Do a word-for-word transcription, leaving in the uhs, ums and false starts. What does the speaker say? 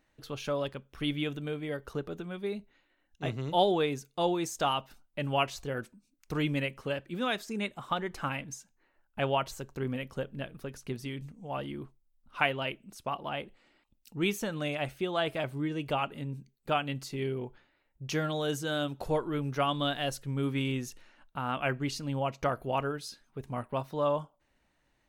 will show like a preview of the movie or a clip of the movie. Mm-hmm. I always, always stop and watch their three minute clip. Even though I've seen it a hundred times, I watch the three minute clip Netflix gives you while you highlight spotlight. Recently, I feel like I've really got in, gotten into journalism, courtroom drama-esque movies. Uh, I recently watched Dark Waters with Mark Ruffalo.